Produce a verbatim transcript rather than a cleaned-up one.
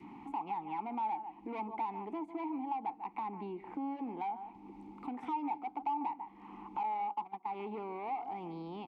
สองอย่างนี้มันมาแบบรวมกันก็จะช่วยทำให้เราแบบอาการดีขึ้นแล้วคนไข้เนี่ยก็จะต้องแบบเอ่อออกกำลังกายเยอะๆอะไรอย่างนี้